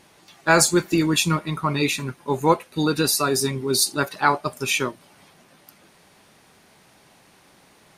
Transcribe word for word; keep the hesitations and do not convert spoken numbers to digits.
As with the original incarnation, overt politicizing was left out of the show.